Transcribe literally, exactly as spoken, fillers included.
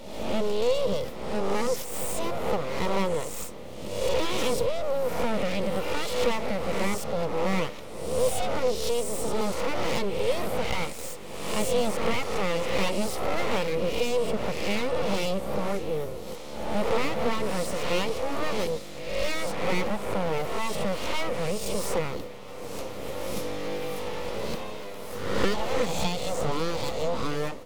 and maybe the most simple among us. Now, as we move further into the first chapter of the Gospel of Mark, we see one of Jesus' most humble and beautiful acts, as he is baptized by his forerunner who came to prepare the way for him. With Mark one verses nine through eleven, here's Robert Fuller, Pastor of Calvary, Tucson. I appreciate this law that you are